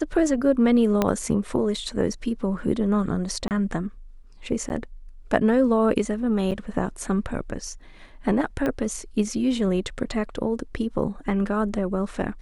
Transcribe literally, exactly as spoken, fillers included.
"Suppose a good many laws seem foolish to those people who do not understand them," she said. "But no law is ever made without some purpose, and that purpose is usually to protect all the people and guard their welfare.